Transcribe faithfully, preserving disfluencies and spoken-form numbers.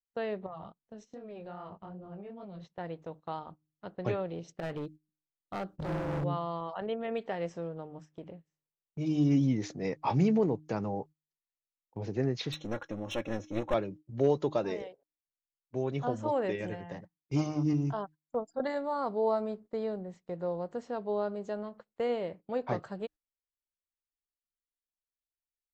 例えば、私趣味が、あの、編み物したりとか、あとはい。料理したり、あとおー、は、アニメ見たりするのも好きです。いい、いいですね。編み物ってあの、ごめんなさい、全然知識なくて申し訳ないんですけど、よくある棒とかで、はい。棒あ、にほん持ってそうですやるみたいな。ね。ええ、あ、そう、それは棒編みって言うんですけど、私は棒編みじゃなくて、もう一個はい。は鍵